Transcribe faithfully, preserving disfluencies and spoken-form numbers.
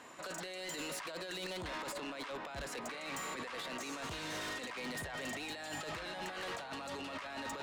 Kadede, mas gagalingan niya pa sumayaw para sa gang. May dala siyang di mahina, nilagay niya sa akin dila. Tagal naman ang tama, gumagana ba